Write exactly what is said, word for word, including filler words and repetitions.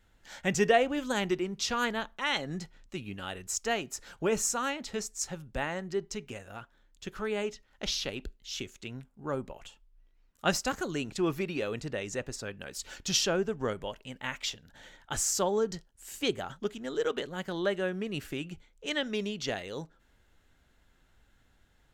And today we've landed in China and the United States, where scientists have banded together to create a shape-shifting robot. I've stuck a link to a video in today's episode notes to show the robot in action. A solid figure looking a little bit like a Lego minifig in a mini jail